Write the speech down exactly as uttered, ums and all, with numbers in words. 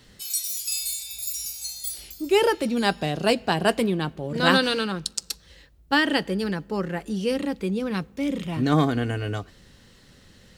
Guerra tenía una perra y Parra tenía una porra. No, no, no, no, no. Parra tenía una porra y Guerra tenía una perra. No, no, no, no, no.